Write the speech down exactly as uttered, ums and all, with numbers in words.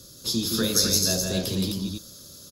key phrases that they can use.